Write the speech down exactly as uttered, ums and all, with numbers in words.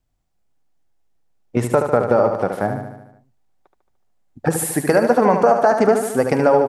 يستكتر ده اكتر، فاهم؟ بس الكلام ده في المنطقة بتاعتي بس، لكن لو